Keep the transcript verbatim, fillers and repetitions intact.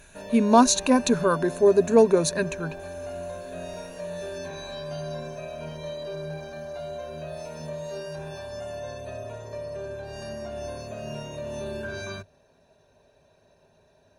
He must get to her before the Drilgos entered.